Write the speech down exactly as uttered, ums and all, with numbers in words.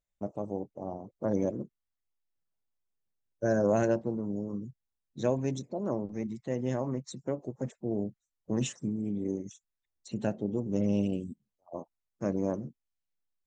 Dá pra voltar, tá ligado? É, larga todo mundo. Já o Vegeta não, o Vegeta ele realmente se preocupa, tipo, com os filhos, se tá tudo bem, ó, tá ligado?